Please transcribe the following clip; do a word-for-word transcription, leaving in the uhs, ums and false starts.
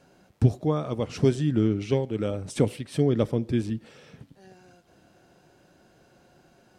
Pourquoi avoir choisi le genre de la science-fiction et de la fantasy ?